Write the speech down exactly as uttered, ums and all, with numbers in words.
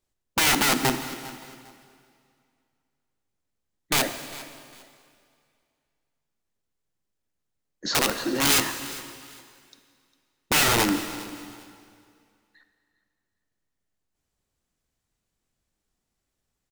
はい。そうですね。うん。